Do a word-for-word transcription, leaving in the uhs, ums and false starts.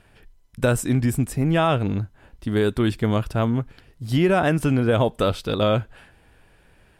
dass in diesen zehn Jahren, die wir durchgemacht haben, jeder einzelne der Hauptdarsteller